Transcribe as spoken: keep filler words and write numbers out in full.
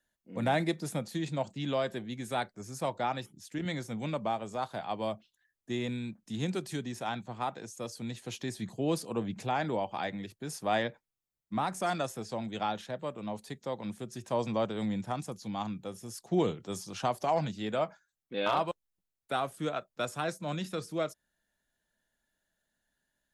Mhm. Und dann gibt es natürlich noch die Leute, wie gesagt, das ist auch gar nicht, Streaming ist eine wunderbare Sache, aber den, die Hintertür, die es einfach hat, ist, dass du nicht verstehst, wie groß oder wie klein du auch eigentlich bist, weil mag sein, dass der Song viral scheppert und auf TikTok und vierzigtausend Leute irgendwie einen Tanz dazu machen, das ist cool, das schafft auch nicht jeder, ja. aber dafür, das heißt noch nicht, dass du als